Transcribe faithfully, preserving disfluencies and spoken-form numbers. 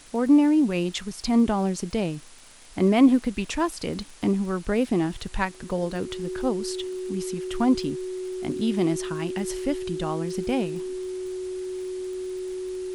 Ordinary wage was ten dollars a day, and men who could be trusted and who were brave enough to pack the gold out to the coast received twenty, and even as high as fifty dollars a day.